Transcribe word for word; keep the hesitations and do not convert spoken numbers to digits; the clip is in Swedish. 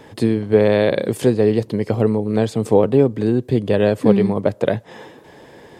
Du eh, friar ju jättemycket hormoner som får dig att bli piggare, får mm. dig att må bättre.